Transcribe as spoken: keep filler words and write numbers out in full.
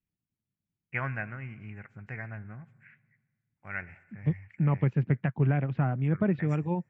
¿Qué onda, no? Y, y de repente ganas, ¿no? Órale. Eh, No, eh, pues espectacular. O sea, a mí me pareció es- algo